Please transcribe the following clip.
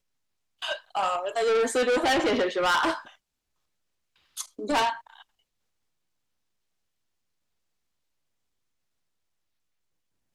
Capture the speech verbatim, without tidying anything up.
呃，那就是孙中山先生是吧？你看，